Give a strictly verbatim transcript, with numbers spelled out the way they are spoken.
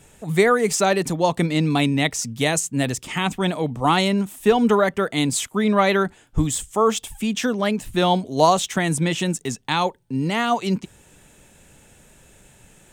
Very excited to welcome in my next guest, and that is Catherine O'Brien, film director and screenwriter, whose first feature-length film, Lost Transmissions, is out now in theaters.